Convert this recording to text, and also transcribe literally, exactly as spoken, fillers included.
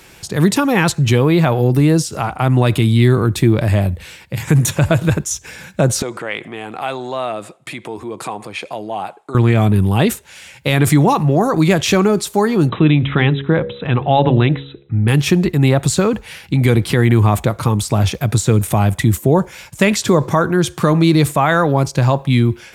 Every time I ask Joey how old he is, I'm like a year or two ahead. And uh, that's that's so great, man. I love people who accomplish a lot early on in life. And if you want more, we got show notes for you, including transcripts and all the links mentioned in the episode. You can go to careynieuwhof.com slash episode five twenty-four. Thanks to our partners, Pro Media Fire wants to help you